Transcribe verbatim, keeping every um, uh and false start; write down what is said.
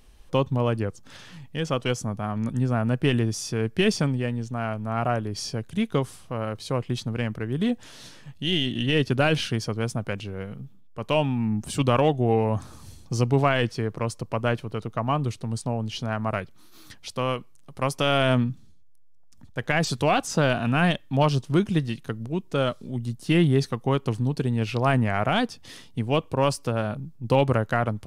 тот молодец. И, соответственно, там, не знаю, напелись песен, я не знаю, наорались криков, все отлично время провели, и едете дальше, и, соответственно, опять же, потом всю дорогу забываете просто подать вот эту команду, что мы снова начинаем орать. Что просто такая ситуация, она может выглядеть, как будто у детей есть какое-то внутреннее желание орать, и вот просто добрая Карен